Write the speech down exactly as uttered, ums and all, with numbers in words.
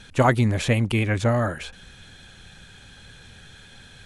jogging the same gait as ours.